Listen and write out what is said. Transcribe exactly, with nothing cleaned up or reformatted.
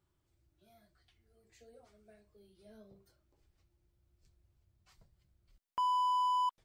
Yeah, because you literally automatically yelled.